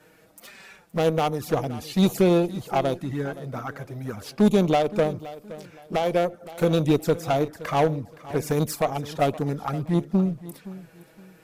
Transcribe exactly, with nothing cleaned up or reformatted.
Mein Name ist Johannes Schieße, ich arbeite hier in der Akademie als Studienleiter. Leider können wir zurzeit kaum Präsenzveranstaltungen anbieten.